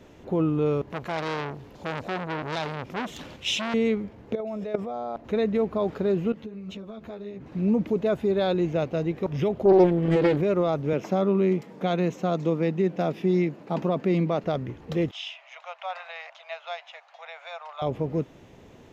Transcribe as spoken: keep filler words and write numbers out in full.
pe care Hong Kongul l-a impus și pe undeva cred eu că au crezut în ceva care nu putea fi realizat, adică jocul reverul adversarului care s-a dovedit a fi aproape imbatabil. Deci jucătoarele chinezoaice cu reverul au făcut